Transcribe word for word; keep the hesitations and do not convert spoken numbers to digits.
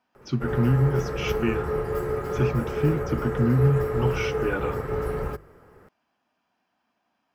Zu begnügen ist schwer, sich mit viel zu begnügen noch schwerer.